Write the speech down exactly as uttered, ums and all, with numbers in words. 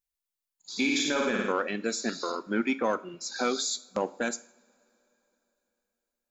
Each November and December, Moody Gardens hosts the Fest